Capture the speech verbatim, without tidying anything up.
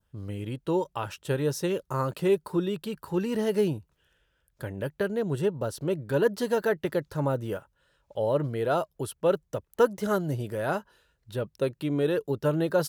मेरी तो आश्चर्य से आँखें खुली की खुली रह गईं। कंडक्टर ने मुझे बस में गलत जगह का टिकट थमा दिया और मेरा उस पर तब तक ध्यान नहीं गया जब तक कि मेरे उतरने का